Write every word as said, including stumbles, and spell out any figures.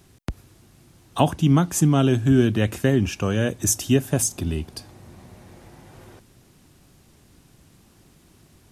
Auch die maximale Höhe der Quellensteuer ist hier festgelegt.